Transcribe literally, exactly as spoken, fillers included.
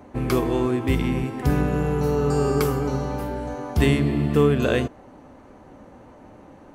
Rồi bị thương, tim tôi lại